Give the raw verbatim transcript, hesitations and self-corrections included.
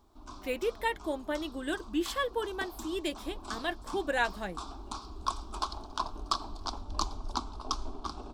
Credit card কোম্পানিগুলোর বিশাল পরিমাণ ফি দেখে আমার খুব রাগ হয়।